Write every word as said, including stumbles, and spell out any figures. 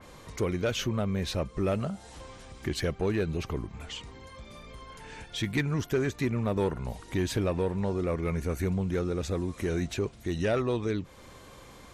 actualidad es una mesa plana que se apoya en dos columnas. Si quieren ustedes, tiene un adorno, que es el adorno de la Organización Mundial de la Salud, que ha dicho que ya lo del